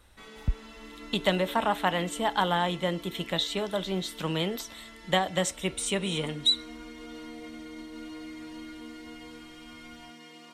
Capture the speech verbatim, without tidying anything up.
I també fa referència a la identificació dels instruments de descripció vigents.